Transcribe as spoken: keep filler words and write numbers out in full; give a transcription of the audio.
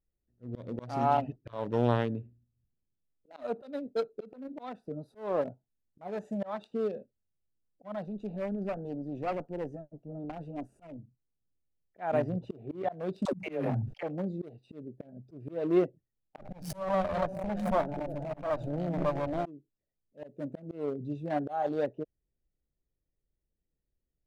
Eu, go- eu gosto do Ah, digital, do online. não, eu também, eu, eu também gosto, eu não sou. Mas assim, eu acho que quando a gente reúne os amigos e joga, por exemplo, uma imagem-ação, cara, a Uhum. gente ri a noite inteira, que é muito divertido, cara. Tu vê ali, a pessoa, ela, ela se transforma, né? Fazendo aquelas mímimas ali, é, tentando desvendar ali aquele